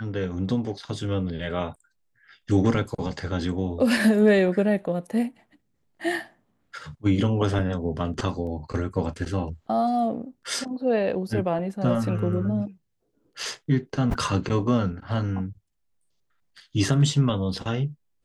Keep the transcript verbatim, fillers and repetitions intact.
근데 운동복 사주면 얘가 욕을 할 것 같아가지고 왜 욕을 할 것 같아? 뭐 이런 걸 사냐고 많다고 그럴 것 같아서 아, 평소에 옷을 많이 사는 친구구나. 일단 일단 가격은 한 이, 삼십만 원 사이?